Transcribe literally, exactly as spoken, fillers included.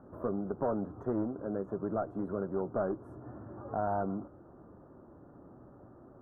from the Bond team, and they said, we'd like to use one of your boats. Um,